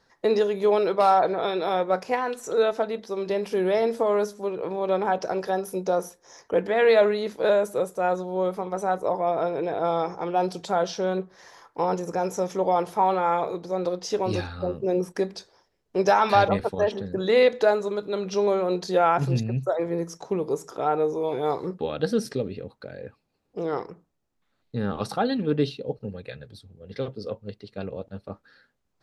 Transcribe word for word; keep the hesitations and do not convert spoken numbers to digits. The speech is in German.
in die Region über, äh, über Cairns äh, verliebt, so im Daintree Rainforest, wo, wo dann halt angrenzend das Great Barrier Reef ist, ist da sowohl vom Wasser als auch äh, äh, am Land total schön und diese ganze Flora und Fauna, besondere Tiere und so, die es Ja, nirgends gibt. Und da haben wir kann ich halt auch mir tatsächlich vorstellen. gelebt, dann so mitten im Dschungel und ja, für mich gibt es Mhm. da irgendwie nichts Cooleres gerade, so, ja. Boah, das ist, glaube ich, auch geil. Ja. Ja, Australien würde ich auch nochmal gerne besuchen wollen. Ich glaube, das ist auch ein richtig geiler Ort einfach.